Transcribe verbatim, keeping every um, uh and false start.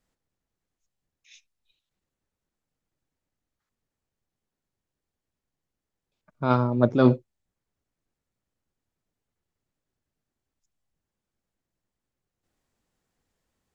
हाँ मतलब।